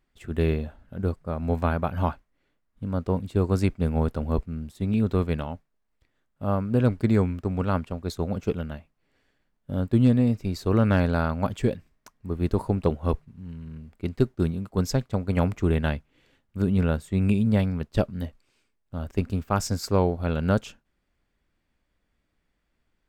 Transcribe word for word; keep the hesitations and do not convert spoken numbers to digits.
Chủ đề đã được ờ, một vài bạn hỏi, nhưng mà tôi cũng chưa có dịp để ngồi tổng hợp suy nghĩ của tôi về nó. Ờ, đây là một cái điều tôi muốn làm trong cái số ngoại truyện lần này. Ờ, tuy nhiên ấy, thì số lần này là ngoại truyện, bởi vì tôi không tổng hợp ừm, kiến thức từ những cuốn sách trong cái nhóm chủ đề này, ví dụ như là suy nghĩ nhanh và chậm này, uh, Thinking Fast and Slow hay là Nudge.